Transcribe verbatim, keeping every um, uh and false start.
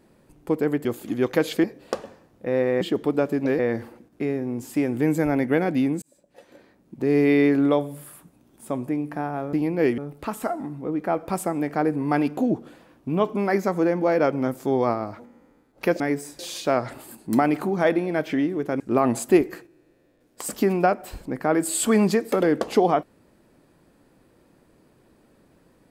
Put everything, if you catch fish, uh, you put that in there. In Saint Vincent and the Grenadines, they love something called in there, passam, what we call passam, they call it manikou. Nothing nicer for them boy than for uh, catch nice uh, manikou hiding in a tree with a long stick. Skin that, they call it swinge it, so they throw it.